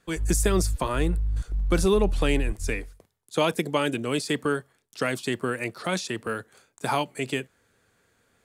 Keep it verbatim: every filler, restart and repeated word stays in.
It sounds fine, but it's a little plain and safe. So I like to combine the Noise Shaper, Drive Shaper, and Crush Shaper to help make it